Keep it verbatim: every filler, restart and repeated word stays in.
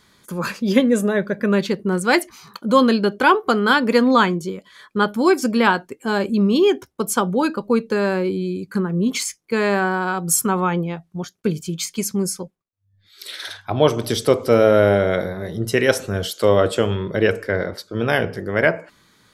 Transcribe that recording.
я не знаю, как иначе это назвать, Дональда Трампа на Гренландии. На твой взгляд, имеет под собой какое-то экономическое обоснование, может, политический смысл? А может быть и что-то интересное, что, о чем редко вспоминают и говорят.